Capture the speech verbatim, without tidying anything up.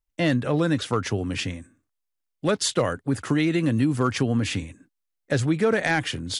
and a Linux virtual machine. Let's start with creating a new virtual machine. As we go to Actions,